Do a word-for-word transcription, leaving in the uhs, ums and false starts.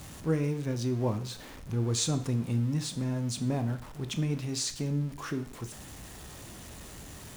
Brave as he was, there was something in this man's manner which made his skin creep with